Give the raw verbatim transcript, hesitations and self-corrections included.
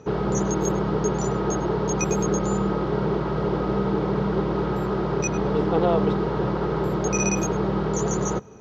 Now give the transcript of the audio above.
بس انا مش